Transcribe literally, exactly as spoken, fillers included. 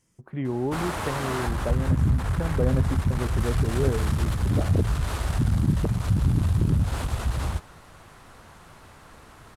o Criolo, tem o Diana System, Diana System você deve ver, eu vou estudar.